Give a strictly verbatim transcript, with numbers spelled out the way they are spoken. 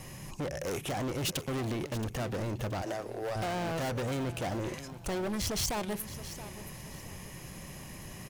يعني ايش تقولين لي المتابعين تبعنا ومتابعينك يعني؟ طيب انا ايش تعرف؟